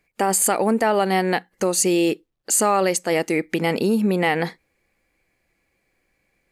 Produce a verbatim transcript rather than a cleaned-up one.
Tässä on tällainen tosi saalistajatyyppinen ihminen,